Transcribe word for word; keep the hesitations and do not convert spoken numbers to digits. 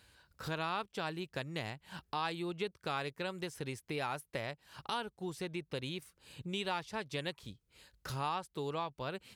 खराब चाल्ली कन्नै आयोजत कार्यक्रम दे सरिस्ते आस्तै हर कुसै दी तरीफ निराशाजनक ही, खास तौरा पर